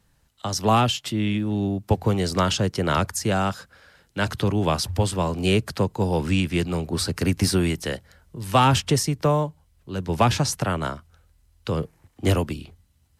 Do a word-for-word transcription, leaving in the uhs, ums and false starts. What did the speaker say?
a zvlášť ju pokojne znášajte na akciách, na ktorú vás pozval niekto, koho vy v jednom kuse kritizujete. Vážte si to, lebo vaša strana to nerobí.